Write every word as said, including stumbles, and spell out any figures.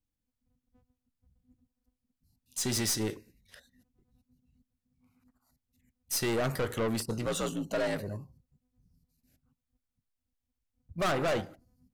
Sì, sì, sì. Sì, anche perché l'ho visto tipo solo sul telefono. Vai, vai.